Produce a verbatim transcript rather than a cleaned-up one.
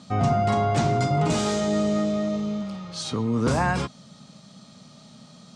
So that